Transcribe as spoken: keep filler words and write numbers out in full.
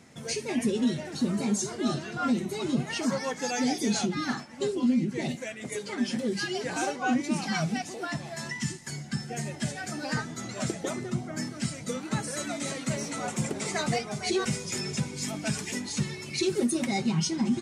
吃在嘴里，甜在心里，美在脸上。原子食票，一年一会，新上十六支，温柔品尝。水水果界的雅诗兰黛。